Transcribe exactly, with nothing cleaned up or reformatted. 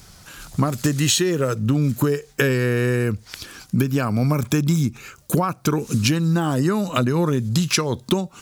Martedì sera, dunque, eh, vediamo, martedì quattro gennaio alle ore diciotto